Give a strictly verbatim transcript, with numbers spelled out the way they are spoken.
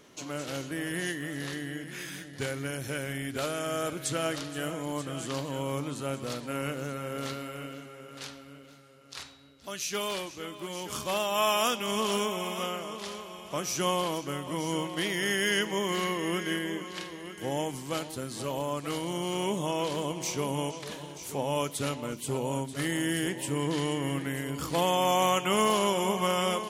علی دل حیدر جنگ اون زول زدنه پاشو بگو خانومم پاشو بگو میمونی قوت زانوهام شو فاطمه تو میتونی خانومم